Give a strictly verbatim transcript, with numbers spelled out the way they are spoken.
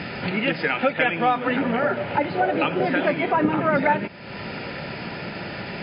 You just Listen, took that property from her. I just want to be clear because if I'm under arrest...